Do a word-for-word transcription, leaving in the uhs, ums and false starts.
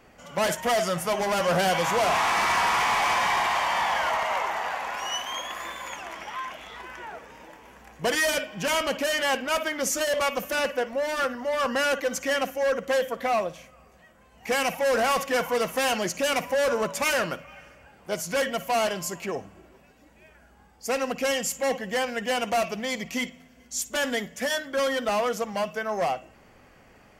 vice presidents that we'll ever have as well. But he had, John McCain had nothing to say about the fact that more and more Americans can't afford to pay for college, can't afford health care for their families, can't afford a retirement that's dignified and secure. Senator McCain spoke again and again about the need to keep spending ten billion dollars a month in Iraq.